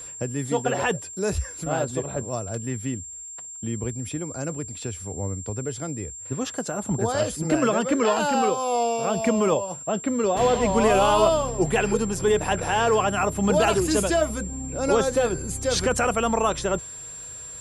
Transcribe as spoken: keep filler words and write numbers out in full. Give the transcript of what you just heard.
هاد لي فيل سوق الحد لا سوق الحد فوالا هاد لي فيل اللي بغيت نمشي لهم انا بغيت نكتشف و ميم طون دابا اش غندير دابا واش كتعرفهم كتعرف نكملوا غنكملوا غنكملوا غنكملوا غنكملوا ها غادي يقول لي وكاع المدن بالنسبه لي بحال بحال وغنعرفهم من بعد واش استافد انا واش استافد اش كتعرف على مراكش